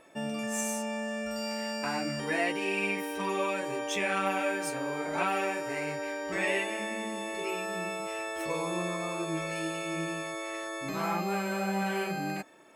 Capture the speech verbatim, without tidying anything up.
I'm ready for the jars, or are they ready for me? Mama,